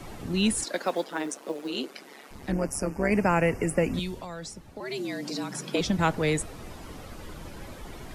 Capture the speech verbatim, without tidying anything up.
at least a couple times a week. And what's so great about it is that you are supporting your detoxification pathways